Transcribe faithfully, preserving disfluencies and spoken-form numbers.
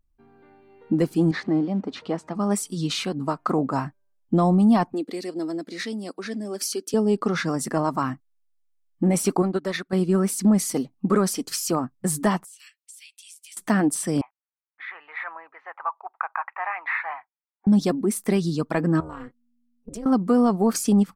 До финишной ленточки оставалось еще два круга, но у меня от непрерывного напряжения уже ныло все тело и кружилась голова. На секунду даже появилась мысль бросить все, сдаться, сойти с дистанции. Жили же мы без этого кубка как-то раньше. Но я быстро ее прогнала. Дело было вовсе не в